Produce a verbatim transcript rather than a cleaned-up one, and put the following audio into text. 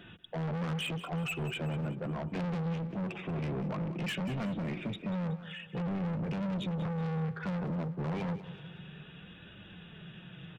a másik hasonlós elemekben a pénzügyi portfólióban és a Fázai Fesztivál egy olyan rendezvénynek három napja alatt